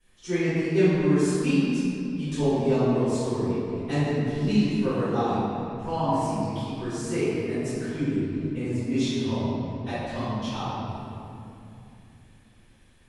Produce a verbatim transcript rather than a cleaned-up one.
Straight at the Emperor's feet, he told the young girl story, and then pleaded for her life, promising to keep her safe and secluded in his mission home at Tong Chai.